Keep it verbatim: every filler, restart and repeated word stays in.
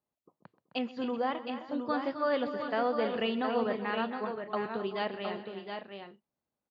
En su lugar, un consejo de los estados del reino gobernaba con autoridad real.